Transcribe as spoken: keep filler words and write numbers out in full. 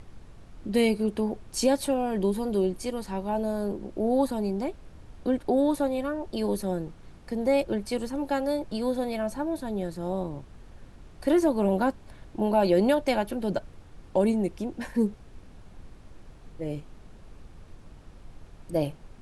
네, 그리고 또 지하철 노선도 을지로 사 가는 오 호선인데 을, 오 호선이랑 이 호선. 근데 을지로 삼 가는 이 호선이랑 삼 호선이어서 그래서 그런가? 뭔가 연령대가 좀 더 어린 느낌? 네. 네.